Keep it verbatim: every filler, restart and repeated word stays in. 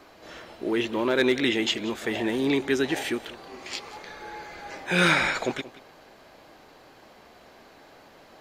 O ex-dono era negligente, ele não fez nem limpeza de filtro. Ah, complicado.